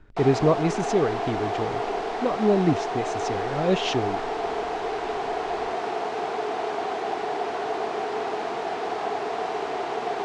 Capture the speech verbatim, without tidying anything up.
It is not necessary, he rejoined. Not in the least necessary, I assure you.